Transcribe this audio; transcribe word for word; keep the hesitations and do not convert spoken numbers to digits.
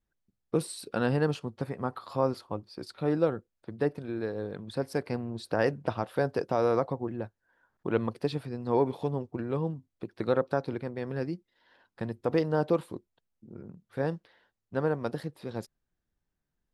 بص انا هنا مش متفق معاك خالص خالص. سكايلر في بداية ال- المسلسل كان مستعد حرفيا تقطع العلاقة كلها، ولما اكتشفت ان هو بيخونهم كلهم في التجارة بتاعته اللي كان بيعملها دي، كانت طبيعي انها ترفض. فاهم؟ انما لما دخلت في